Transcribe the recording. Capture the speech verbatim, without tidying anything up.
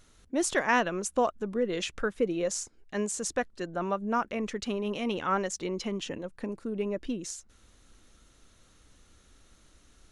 Mister Adams thought the British perfidious, and suspected them of not entertaining any honest intention of concluding a peace.